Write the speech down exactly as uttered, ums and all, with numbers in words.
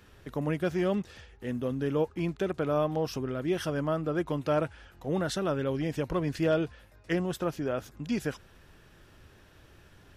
de comunicación, en donde lo interpelábamos sobre la vieja demanda de contar con una sala de la Audiencia Provincial en nuestra ciudad. Dice